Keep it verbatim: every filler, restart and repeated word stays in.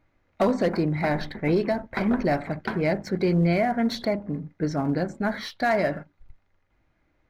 Außerdem herrscht reger Pendlerverkehr zu den näheren Städten, besonders nach Steyr.